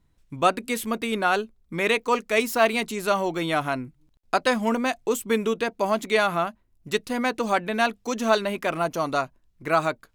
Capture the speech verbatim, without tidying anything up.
ਬਦਕਿਸਮਤੀ ਨਾਲ, ਮੇਰੇ ਕੋਲ ਕਈ ਸਾਰੀਆਂ ਚੀਜ਼ਾਂ ਹੋ ਗਈਆਂ ਹਨ, ਅਤੇ ਹੁਣ ਮੈਂ ਉਸ ਬਿੰਦੂ 'ਤੇ ਪਹੁੰਚ ਗਿਆ ਹਾਂ ਜਿੱਥੇ ਮੈਂ ਤੁਹਾਡੇ ਨਾਲ ਕੁੱਝ ਹੱਲ ਨਹੀਂ ਕਰਨਾ ਚਾਹੁੰਦਾ ਗ੍ਰਾਹਕ